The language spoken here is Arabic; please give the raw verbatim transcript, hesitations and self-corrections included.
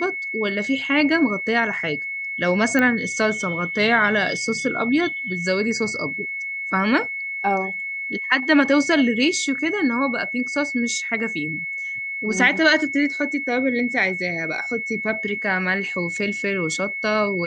ملخبط ولا في حاجة مغطية على حاجة. لو مثلا الصلصة مغطية على الصوص الأبيض بتزودي صوص أبيض، فاهمة؟ اه. لحد ما توصل لريشيو كده ان هو بقى بينك صوص مش حاجة فيهم. مم. وساعتها بقى تبتدي تحطي التوابل اللي انت عايزاها بقى، حطي بابريكا، ملح وفلفل وشطة